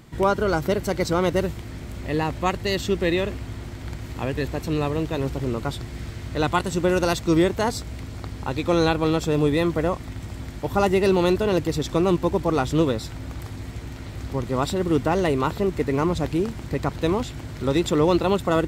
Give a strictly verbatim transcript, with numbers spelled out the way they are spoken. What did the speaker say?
cuatro, la cercha que se va a meter en la parte superior. A ver, que le está echando la bronca, no está haciendo caso. En la parte superior de las cubiertas. Aquí con el árbol no se ve muy bien, pero ojalá llegue el momento en el que se esconda un poco por las nubes, porque va a ser brutal la imagen que tengamos aquí, que captemos. Lo dicho, luego entramos para ver